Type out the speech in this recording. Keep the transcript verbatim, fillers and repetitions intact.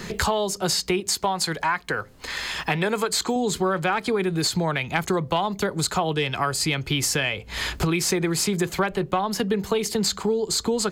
It calls a state-sponsored actor. And Nunavut schools were evacuated this morning after a bomb threat was called in, R C M P say. Police say they received a threat that bombs had been placed in school, schools